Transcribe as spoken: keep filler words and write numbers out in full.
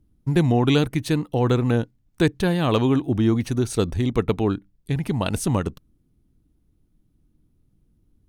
എന്റെ modular kitchen ഓഡറിന് തെറ്റായ അളവുകൾ ഉപയോഗിച്ചത് ശ്രദ്ധയിൽപ്പെട്ടപ്പോൾ എനിക്ക് മനസ്സ് മടുത്തു.